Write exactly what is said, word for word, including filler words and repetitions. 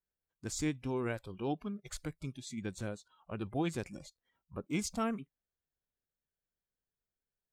The said door rattled open, expecting to see the Zaz or the boys at last, but each time